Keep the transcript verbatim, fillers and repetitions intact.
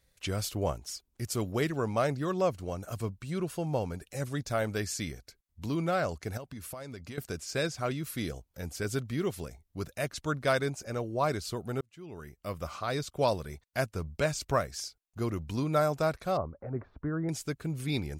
Just once. It's a way to remind your loved one of a beautiful moment every time they see it. Blue Nile can help you find the gift that says how you feel and says it beautifully, with expert guidance and a wide assortment of jewelry of the highest quality at the best price. Go to Blue Nile dot com and experience the convenience